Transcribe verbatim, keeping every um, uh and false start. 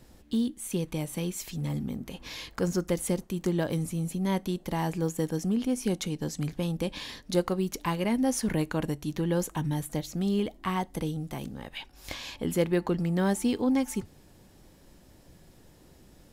y siete a seis finalmente, con su tercer título en Cincinnati tras los de dos mil dieciocho y dos mil veinte. Djokovic agranda su récord de títulos a Masters mil a treinta y nueve. El serbio culminó así un éxito